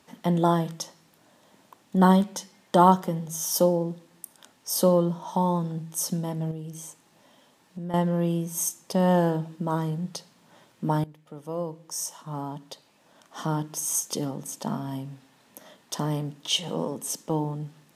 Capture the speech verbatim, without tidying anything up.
and light. Night darkens soul, soul haunts memories. Memories stir mind, mind provokes heart, heart stills time, time chills bone.